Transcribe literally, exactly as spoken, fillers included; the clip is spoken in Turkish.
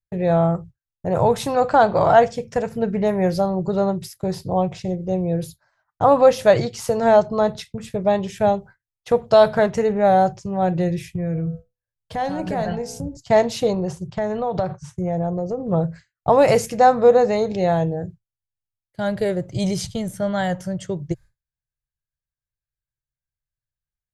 ya. Hani o şimdi o kanka o erkek tarafını bilemiyoruz. Ama Guda'nın psikolojisini o anki şeyini bilemiyoruz. Ama boş ver. İyi ki senin hayatından çıkmış ve bence şu an çok daha kaliteli bir hayatın var diye düşünüyorum. Kendi Bence de. kendisin, kendi şeyindesin. Kendine odaklısın yani anladın mı? Ama eskiden böyle değildi yani. Kanka evet ilişki insanın hayatını çok